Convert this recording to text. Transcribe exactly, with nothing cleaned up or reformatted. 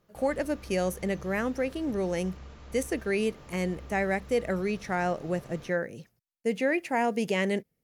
Court of Appeals, in a groundbreaking ruling, disagreed and directed a retrial with a jury. The jury trial began in